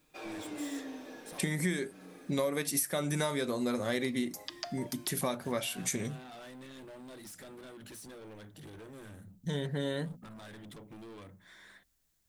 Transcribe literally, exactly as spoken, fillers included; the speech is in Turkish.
Çünkü Norveç İskandinavya'da onların ayrı bir ittifakı var üçünün. Ha, aynen, onlar İskandinav ülkesine olarak giriyor değil mi? Hı hı. Onların ayrı bir topluluğu var.